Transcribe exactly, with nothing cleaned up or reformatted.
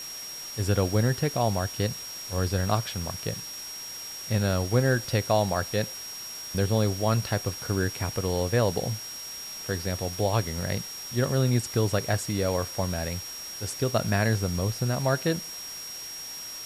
Is it a winner-take-all market or is it an auction market? In a winner-take-all market, there's only one type of career capital available. For example, blogging, right? You don't really need skills like S E O or formatting. The skill that matters the most in that market